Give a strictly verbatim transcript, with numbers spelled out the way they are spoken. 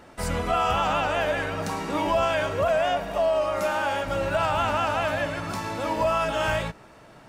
Survive the why and wherefore I'm alive. The one I